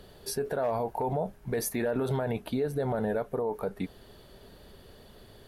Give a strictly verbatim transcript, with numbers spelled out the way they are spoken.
Este trabajo como "vestir a los maniquíes de manera provocativa".